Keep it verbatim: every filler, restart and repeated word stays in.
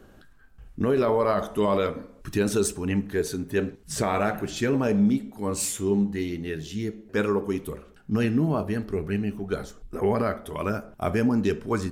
Noi la ora actuală putem să spunem că suntem țara cu cel mai mic consum de energie per locuitor. Noi nu avem probleme cu gazul. La ora actuală avem în depozit